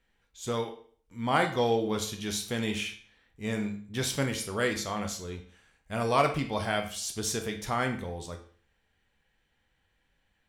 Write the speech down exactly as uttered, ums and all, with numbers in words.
So my goal was to just finish in, just finish the race, honestly. And a lot of people have specific time goals, like